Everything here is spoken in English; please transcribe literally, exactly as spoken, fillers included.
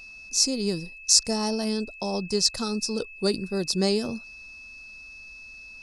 City of Skyland all disconsolate, waiting for its mail.